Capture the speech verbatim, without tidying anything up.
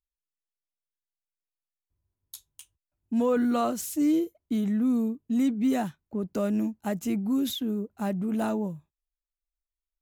Mo lọ sí ìlú Libya, Kòtọ́nù àti Gúúsù Adúláwọ̀.